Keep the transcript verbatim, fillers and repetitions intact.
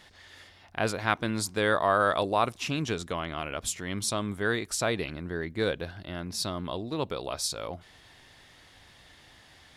As it happens, there are a lot of changes going on at Upstream, some very exciting and very good, and some a little bit less so.